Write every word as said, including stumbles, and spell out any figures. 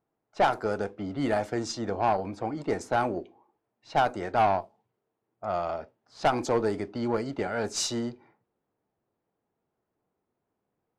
价格的比例来分析的话，我们从 一点三五 下跌到呃上周的一个低位 一点二七，